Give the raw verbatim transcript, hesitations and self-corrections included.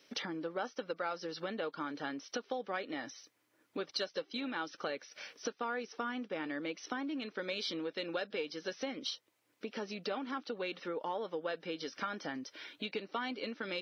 Turn the rest of the browser's window contents to full brightness. With just a few mouse clicks, Safari's Find banner makes finding information within web pages a cinch. Because you don't have to wade through all of a web page's content, you can find information